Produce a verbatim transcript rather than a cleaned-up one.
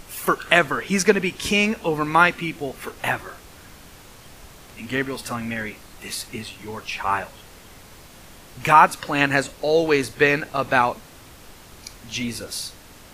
forever. He's going to be king over my people forever. And Gabriel's telling Mary, this is your child. God's plan has always been about Jesus.